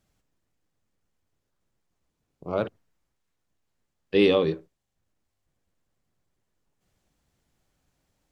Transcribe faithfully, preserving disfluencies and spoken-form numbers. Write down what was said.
A ver. Sí, obvio.